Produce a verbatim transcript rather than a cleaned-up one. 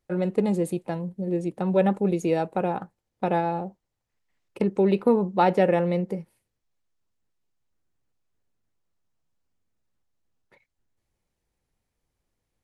realmente necesitan, necesitan buena publicidad para, para que el público vaya realmente.